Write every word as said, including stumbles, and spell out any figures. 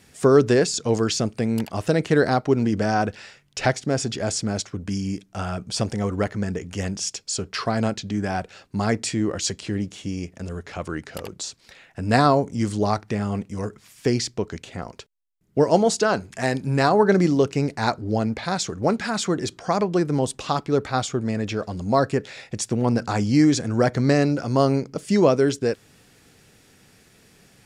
For this over something, Authenticator app wouldn't be bad. Text message S M S would be uh, something I would recommend against. So try not to do that. My two are security key and the recovery codes. And now you've locked down your Facebook account. We're almost done. And now we're going to be looking at one password. one password is probably the most popular password manager on the market. It's the one that I use and recommend among a few others that